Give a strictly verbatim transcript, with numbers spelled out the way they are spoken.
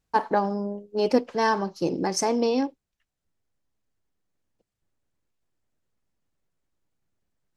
Hoạt động nghệ thuật nào mà khiến bạn say mê không?